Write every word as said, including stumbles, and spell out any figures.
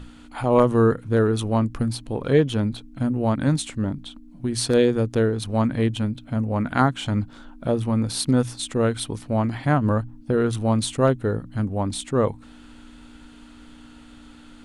However, there is one principal agent and one instrument. We say that there is one agent and one action, as when the smith strikes with one hammer, there is one striker and one stroke.